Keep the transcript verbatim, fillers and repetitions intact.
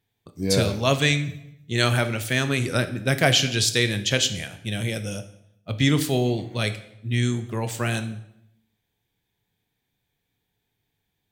yeah. to loving, you know, having a family. That, that guy should have just stayed in Chechnya. You know, he had the a beautiful, like, new girlfriend.